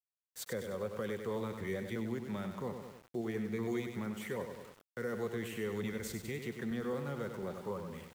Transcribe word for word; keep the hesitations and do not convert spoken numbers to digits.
сказала политолог Венди Уитман-Коп, Уинди Уитман-Чоп, работающая в университете Камерона в Оклахоме.